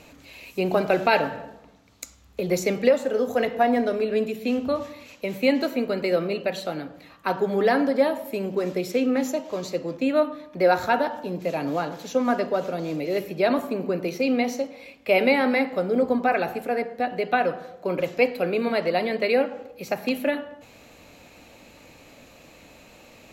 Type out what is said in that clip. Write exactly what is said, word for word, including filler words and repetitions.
Y en cuanto al paro, el desempleo se redujo en España en dos mil veinticinco en ciento cincuenta y dos mil personas, acumulando ya cincuenta y seis meses consecutivos de bajada interanual. Estos son más de cuatro años y medio. Es decir, llevamos cincuenta y seis meses que mes a mes, cuando uno compara la cifra de, de paro con respecto al mismo mes del año anterior, esa cifra